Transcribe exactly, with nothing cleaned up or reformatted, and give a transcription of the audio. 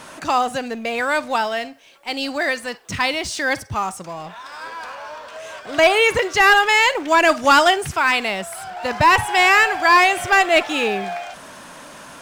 calls him the mayor of Welland, and he wears the tightest shirts possible. Ladies and gentlemen, one of Welland's finest, the best man, Ryan Smutnicki.